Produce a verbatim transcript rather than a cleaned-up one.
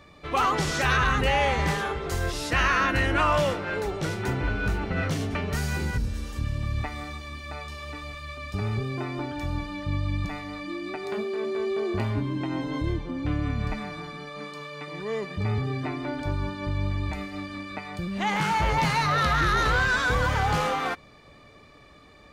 Well, shining, shining on.